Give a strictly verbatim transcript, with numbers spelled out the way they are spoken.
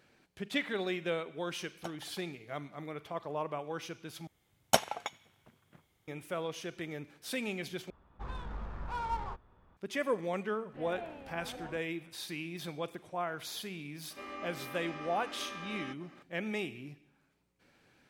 particularly the worship through singing. I'm, I'm going to talk a lot about worship this morning and fellowshipping, and singing is just one. But you ever wonder what Pastor Dave sees and what the choir sees as they watch you and me